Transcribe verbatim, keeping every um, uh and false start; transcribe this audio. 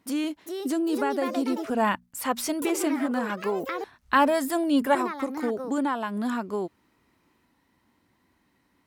दि जोंनि बादायगिरिफोरा साबसिन बेसेन होनो हागौ आरो जोंनि ग्राहकफोरखौ बोना लांनो हागौ।